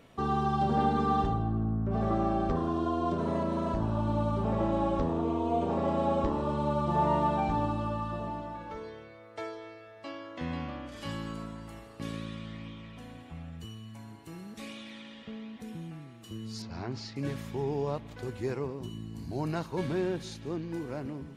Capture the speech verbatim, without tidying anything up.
Σαν σύννεφο απ' τον καιρό, μόναχο μες στον ουρανό,